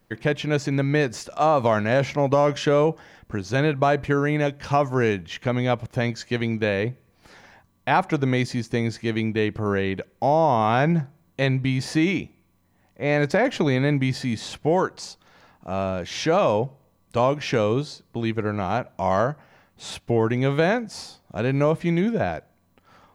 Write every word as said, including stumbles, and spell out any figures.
You're catching us in the midst of our National Dog Show presented by Purina coverage coming up Thanksgiving Day. After the Macy's Thanksgiving Day Parade on N B C. And it's actually an N B C Sports uh, show. Dog shows, believe it or not, are sporting events. I didn't know if you knew that.